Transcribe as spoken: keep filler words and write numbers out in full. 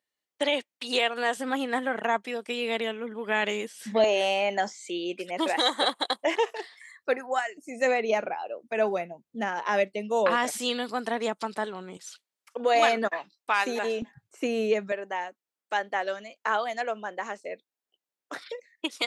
Tres piernas, ¿te imaginas lo rápido que llegaría a los lugares? Bueno, sí, tienes razón. Pero igual sí se vería raro. Pero bueno, nada, a ver, tengo Ah, otra. sí, no encontraría pantalones. Bueno, Bueno, faldas. sí, sí, es verdad. Pantalones. Ah, bueno, los mandas a hacer.